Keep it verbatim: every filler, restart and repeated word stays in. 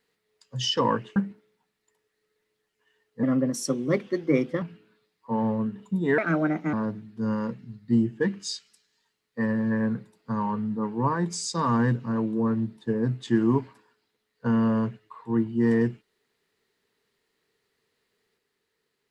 short. And I'm going to select the data. On here, I want to add the defects. And on the right side, I wanted to uh, create